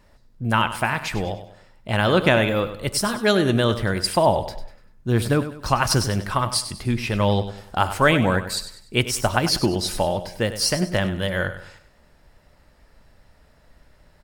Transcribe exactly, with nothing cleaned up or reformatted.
not factual. And I look at it, I go, it's not really the military's fault. There's no classes in constitutional uh, frameworks. It's the high school's fault that sent them there.